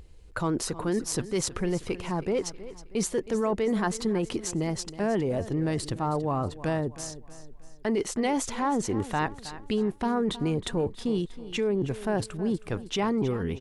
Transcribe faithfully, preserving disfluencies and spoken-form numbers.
Consequence of this prolific habit is that the robin has to make its nest earlier than most of our wild birds. And its nest has, in fact, been found near Torquay during the first week of January.